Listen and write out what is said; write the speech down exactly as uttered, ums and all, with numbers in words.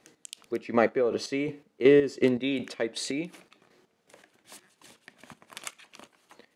which you might be able to see, is indeed Type C.